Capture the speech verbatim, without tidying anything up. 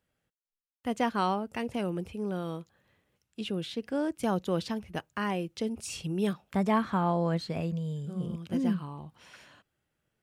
大家好，刚才我们听了一首诗歌叫做《上帝的爱真奇妙》。大家好，我是 Annie、哦、大家好、嗯